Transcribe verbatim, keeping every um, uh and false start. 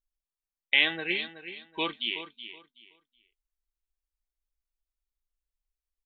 Henry Cordier